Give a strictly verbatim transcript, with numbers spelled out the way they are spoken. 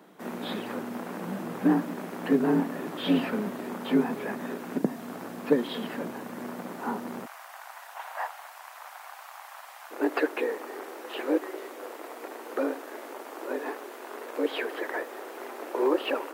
那对吧？吸收就完了，再吸收了啊。那这个什么不不呢？我修这个国小。